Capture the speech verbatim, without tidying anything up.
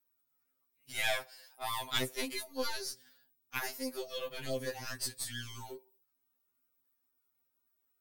Yeah, um, I think it was, I think a little bit of it had to do